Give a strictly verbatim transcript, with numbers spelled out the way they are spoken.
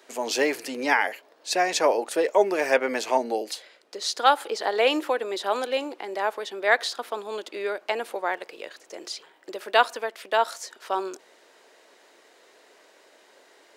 van zeventien jaar. Zij zou ook twee anderen hebben mishandeld. De straf is alleen voor de mishandeling en daarvoor is een werkstraf van honderd uur en een voorwaardelijke jeugddetentie. De verdachte werd verdacht van